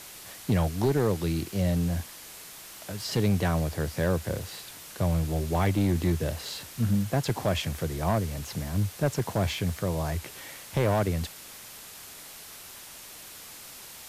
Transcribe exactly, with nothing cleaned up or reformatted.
you know, literally in uh, sitting down with her therapist, going, well, why do you do this? Mm-hmm. That's a question for the audience, man. That's a question for like, hey, audience,